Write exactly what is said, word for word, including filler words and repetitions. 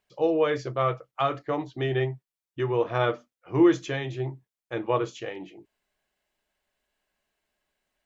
always about outcomes, meaning you will have who is changing and what is changing.